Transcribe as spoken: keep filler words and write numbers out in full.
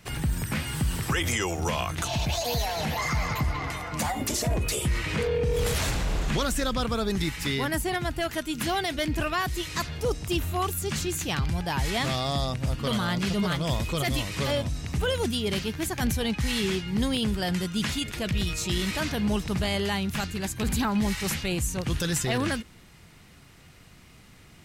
Radio Rock. Tanti saluti. Buonasera Barbara Venditti. Buonasera Matteo Catigione, bentrovati a tutti. Forse ci siamo, dai, eh? No, ancora domani, no, domani. No, ancora Senti, no, ancora eh, no. Volevo dire che questa canzone qui, New England di Kid Capici, intanto è molto bella, infatti l'ascoltiamo molto spesso. Tutte le sere. È una